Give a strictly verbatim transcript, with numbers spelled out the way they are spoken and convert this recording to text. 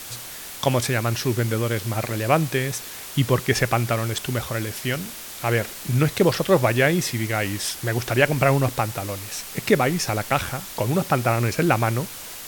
cómo se llaman sus vendedores más relevantes y por qué ese pantalón es tu mejor elección. A ver, no es que vosotros vayáis y digáis, me gustaría comprar unos pantalones. Es que vais a la caja con unos pantalones en la mano